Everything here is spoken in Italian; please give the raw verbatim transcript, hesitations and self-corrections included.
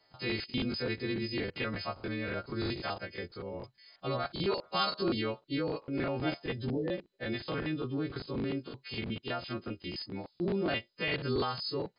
e film, serie televisive che mi ha fatto venire la curiosità, perché ho detto, allora io parto io, io ne ho viste due, e ne sto vedendo due in questo momento che mi piacciono tantissimo. Uno è Ted Lasso,